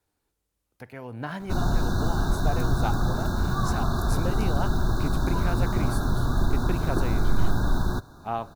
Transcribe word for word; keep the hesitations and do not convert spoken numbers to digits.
takého nahnevaného Boha starého zákona sa zmenila, keď prichádza Kristus, keď prichádza Ježiš. A